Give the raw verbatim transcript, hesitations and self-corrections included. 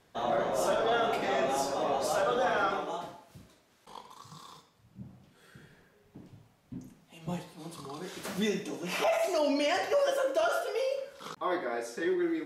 Alright, settle down, kids. Settle down. Hey, Mike, you want some water? It's really delicious. Heck no, man. You know what that does to me? Alright, guys. Today we're going to be